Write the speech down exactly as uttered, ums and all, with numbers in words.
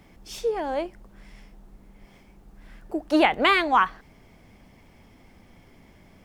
เชี่ยเอ้ยกูเกลียดแม่งว่ะ